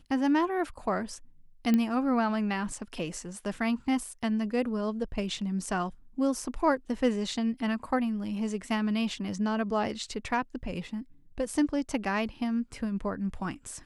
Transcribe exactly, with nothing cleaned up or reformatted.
As a matter of course, in the overwhelming mass of cases, the frankness and the goodwill of the patient himself will support the physician, and accordingly his examination is not obliged to trap the patient, but simply to guide him to important points.